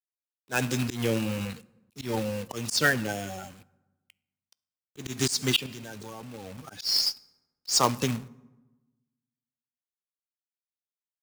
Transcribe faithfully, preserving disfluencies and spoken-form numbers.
nandun din yung yung concern na i-dismiss yung ginagawa mo as something